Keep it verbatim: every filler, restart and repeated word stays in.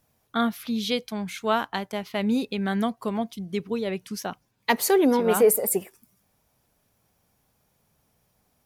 infligé ton choix à ta famille et maintenant comment tu te débrouilles avec tout ça. Absolument, mais c'est, c'est...